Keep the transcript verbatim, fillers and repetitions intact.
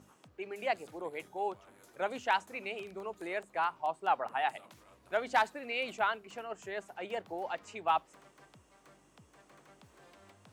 Team India के पूर्व head coach Ravi Shastri ने इन दोनों प्लेयर्स का हौसला बढ़ाया है। रवि शास्त्री ने ईशान किशन और श्रेयस अय्यर को अच्छी वापसी